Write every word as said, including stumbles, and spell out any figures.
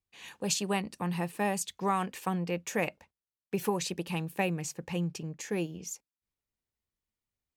where she went on her first grant-funded trip before she became famous for painting trees.